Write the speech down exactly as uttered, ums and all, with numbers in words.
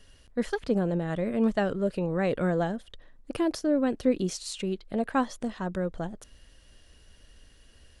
Reflecting on the matter, and without looking right or left, the councillor went through East Street and across the Habro Platz.